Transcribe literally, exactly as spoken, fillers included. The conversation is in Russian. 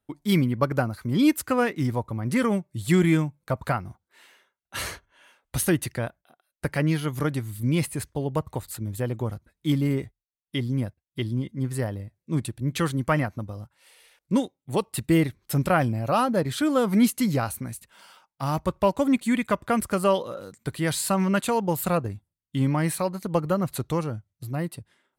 имени Богдана Хмельницкого и его командиру Юрию Капкану. Постойте-ка, так они же вроде вместе с полуботковцами взяли город. Или, или нет, или не, не взяли. Ну, типа, ничего же непонятно было. Ну, вот теперь Центральная Рада решила внести ясность. А подполковник Юрий Капкан сказал, так я же с самого начала был с Радой. И мои солдаты-богдановцы тоже, знаете.